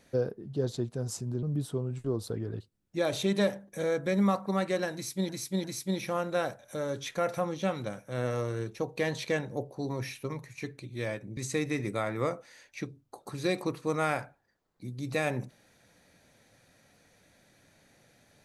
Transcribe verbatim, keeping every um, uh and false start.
ve gerçekten sindirimin bir sonucu olsa gerek. Ya şeyde e, benim aklıma gelen ismini ismini ismini şu anda e, çıkartamayacağım da e, çok gençken okumuştum. Küçük yani lisedeydi galiba. Şu Kuzey Kutbu'na giden